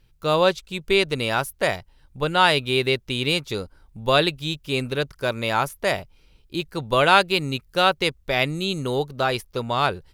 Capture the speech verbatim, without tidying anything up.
कवच गी भेदने आस्तै बनाए गेदे तीरें च बल गी केंद्रत करने आस्तै इक बड़ा गै निक्का ते पैन्नी नोक दा इस्तेमाल